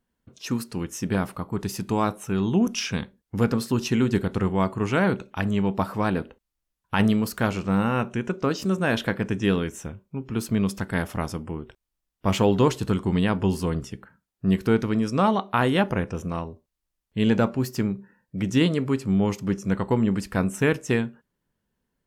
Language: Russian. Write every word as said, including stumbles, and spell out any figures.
чувствовать себя в какой-то ситуации лучше, в этом случае люди, которые его окружают, они его похвалят. Они ему скажут: а, ты-то точно знаешь, как это делается. Ну, плюс-минус такая фраза будет. Пошел дождь, и только у меня был зонтик. Никто этого не знал, а я про это знал. Или, допустим, где-нибудь, может быть, на каком-нибудь концерте